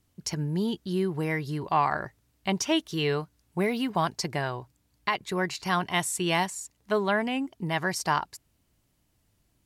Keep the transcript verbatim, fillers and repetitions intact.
to meet you where you are and take you where you want to go. At Georgetown S C S, the learning never stops.